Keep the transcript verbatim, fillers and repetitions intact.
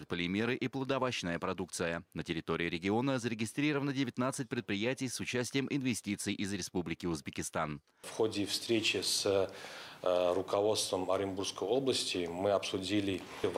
полимеры и плодовочная продукция. На территории региона зарегистрировано девятнадцать предприятий с участием инвестиций из Республики Узбекистан. В ходе встречи с руководством Оренбургской области мы обсудили